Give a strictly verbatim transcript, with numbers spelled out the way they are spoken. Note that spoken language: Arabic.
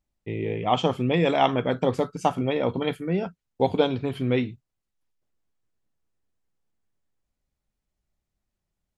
إيه، عشرة في المية. لا يا عم، يبقى انت لو كسبت تسعة في المية او ثمانية في المية واخد انا ال اتنين في المية.